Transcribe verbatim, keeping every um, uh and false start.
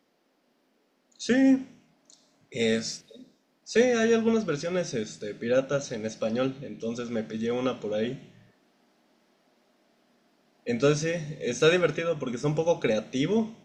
Sí, es, sí, hay algunas versiones este, piratas en español, entonces me pillé una por ahí. Entonces sí, está divertido porque es un poco creativo